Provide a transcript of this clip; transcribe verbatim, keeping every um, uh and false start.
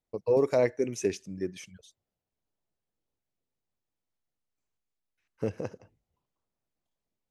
Doğru karakteri mi seçtim diye düşünüyorsun.